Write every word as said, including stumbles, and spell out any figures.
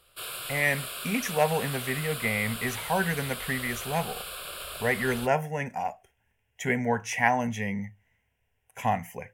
And each level in the video game is harder than the previous level, right? You're leveling up to a more challenging conflict.